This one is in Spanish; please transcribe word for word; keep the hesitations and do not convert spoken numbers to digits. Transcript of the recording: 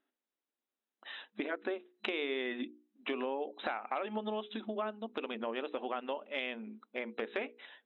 Fíjate que yo lo, o sea, ahora mismo no lo estoy jugando, pero mi novia lo está jugando en, en P C,